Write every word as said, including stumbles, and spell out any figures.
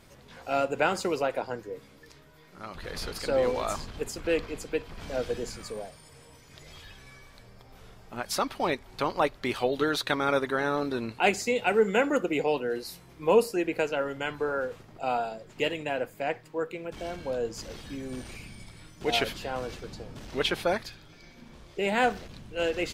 Uh, the bouncer was like a hundred. Okay, so it's gonna so be a while. It's, it's a big, it's a bit of a distance away. Uh, at some point, don't like beholders come out of the ground and? I see. I remember the beholders mostly because I remember uh, getting that effect. Working with them was a huge which uh, challenge for Tim. Which effect? They have. Uh, they